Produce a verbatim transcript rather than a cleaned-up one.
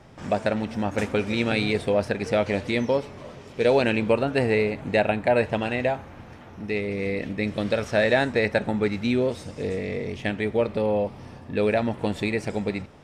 va a estar mucho más fresco el clima y eso va a hacer que se bajen los tiempos. Pero bueno, lo importante es de, de arrancar de esta manera, de, de encontrarse adelante, de estar competitivos. Eh, ya en Río Cuarto logramos conseguir esa competitividad.